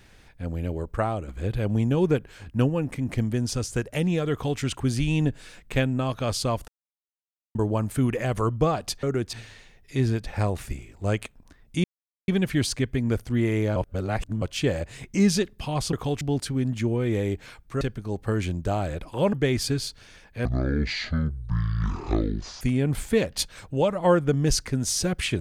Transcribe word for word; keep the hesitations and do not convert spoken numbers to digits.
And we know we're proud of it. And we know that no one can convince us that any other culture's cuisine can knock us off the number one food ever. But is it healthy? Like, even if you're skipping the three a.m. is it possible cultural to enjoy a typical Persian diet on a basis and also be healthy and fit? What are the misconceptions